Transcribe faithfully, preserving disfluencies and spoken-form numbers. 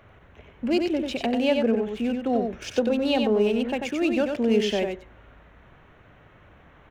Выключи Аллегрову с YouTube, чтобы не было, я не хочу ее слышать.